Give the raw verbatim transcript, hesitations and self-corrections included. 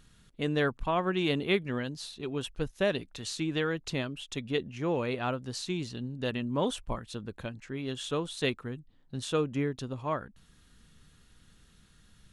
In their poverty and ignorance, it was pathetic to see their attempts to get joy out of the season that in most parts of the country is so sacred and so dear to the heart.